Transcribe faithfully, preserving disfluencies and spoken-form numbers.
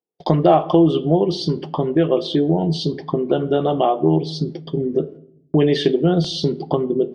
Sneṭqen-d aɛeqqa uzemmur, sneṭqen-d iɣersiwen, sneṭqen-d amdan ameɛdur, sneṭqen-d win iselben, sneṭqen-d medden.